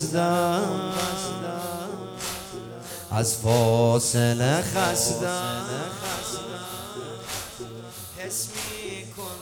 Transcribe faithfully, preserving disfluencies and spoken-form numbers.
از فاصله خسته حس میکنم